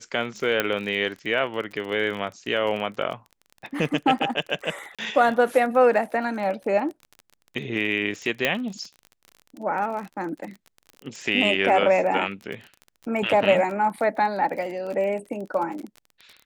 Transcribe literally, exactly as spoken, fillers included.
descanso de la universidad porque fue demasiado matado. ¿Cuánto tiempo duraste en la universidad? Eh, siete años. Wow, bastante. Sí, mi carrera, bastante. Mi carrera uh-huh. no fue tan larga, yo duré cinco años.